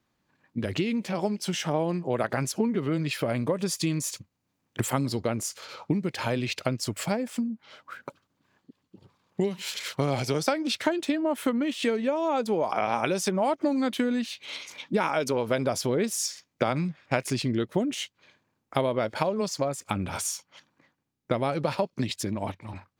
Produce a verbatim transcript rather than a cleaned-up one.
in der Gegend herumzuschauen oder ganz ungewöhnlich für einen Gottesdienst. Wir fangen so ganz unbeteiligt an zu pfeifen. Also ist eigentlich kein Thema für mich. Ja, also alles in Ordnung natürlich. Ja, also wenn das so ist, dann herzlichen Glückwunsch. Aber bei Paulus war es anders. Da war überhaupt nichts in Ordnung.